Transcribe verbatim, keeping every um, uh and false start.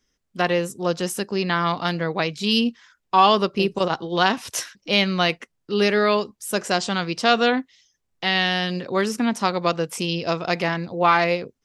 that is logistically now under Y G, all the people that left in like literal succession of each other. And we're just going to talk about the tea of, again, why